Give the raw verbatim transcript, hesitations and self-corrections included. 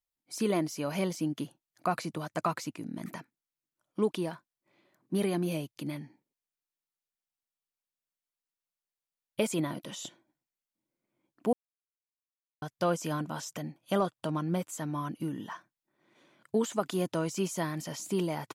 Silensio Helsinki kaksituhattakaksikymmentä. Lukija Mirjami Heikkinen. Esinäytös. Puhuvat toisiaan vasten elottoman metsämaan yllä. Usva kietoi sisäänsä sileät